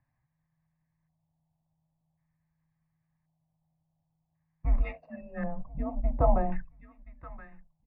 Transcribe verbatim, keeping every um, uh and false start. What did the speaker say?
Eu vi também.